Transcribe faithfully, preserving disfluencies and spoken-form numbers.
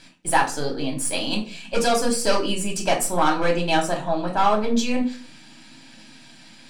is absolutely insane. It's also so easy to get salon-worthy nails at home with Olive and June.